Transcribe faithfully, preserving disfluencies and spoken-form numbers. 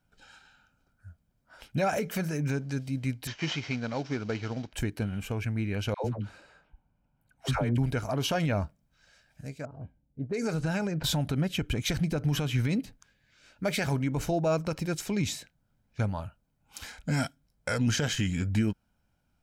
Ja, ik vind de, de, die, die discussie ging dan ook weer een beetje rond op Twitter en social media en zo. Wat ga je doen tegen Adesanya? En ik, ja, ik denk dat het een hele interessante matchup is. Ik zeg niet dat Mousasi wint, maar ik zeg ook niet bijvoorbeeld dat hij dat verliest. Zeg maar. Ja, uh, Mousasi dealt